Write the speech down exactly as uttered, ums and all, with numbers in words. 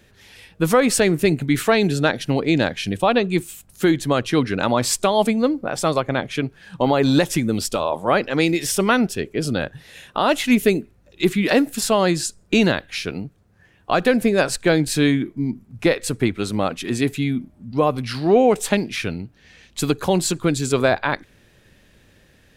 The very same thing can be framed as an action or inaction. If I don't give food to my children, am I starving them? That sounds like an action. Or am I letting them starve, right? I mean, it's semantic, isn't it? I actually think if you emphasize inaction, I don't think that's going to get to people as much as if you rather draw attention to the consequences of their act.